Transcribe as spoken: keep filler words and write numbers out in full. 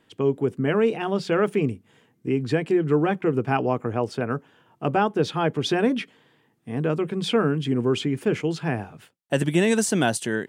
spoke with Mary Alice Serafini, the executive director of the Pat Walker Health Center, about this high percentage and other concerns university officials have. At the beginning of the semester,